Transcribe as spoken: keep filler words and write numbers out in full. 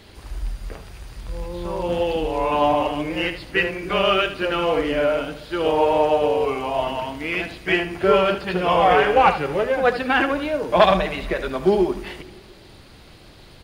So long, it's been good to know you. So long, it's been good to know you. All right, watch it, will you? What's the matter with you? Oh, maybe he's getting in the mood.